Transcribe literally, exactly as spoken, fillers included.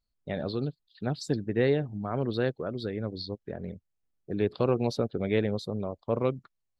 يعني اظن في نفس البدايه هم عملوا زيك وقالوا زينا بالظبط. يعني اللي يتخرج مثلا في مجالي، مثلا لو اتخرج